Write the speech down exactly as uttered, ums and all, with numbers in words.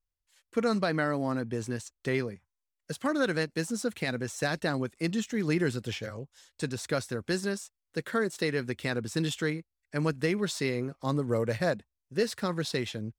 put on by Marijuana Business Daily. As part of that event, Business of Cannabis sat down with industry leaders at the show to discuss their business, the current state of the cannabis industry, and what they were seeing on the road ahead. This conversation